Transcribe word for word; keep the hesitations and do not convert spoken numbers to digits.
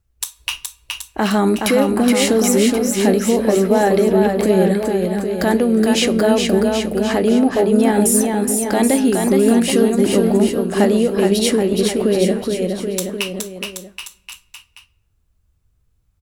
Aha mutwe gw'omushozi hariho orubaare rurikwera kandi omu maisho gaago harimu obunyaatsi kandi ahaiguru y'omushozi ogwo hariyo ebicu birikwera.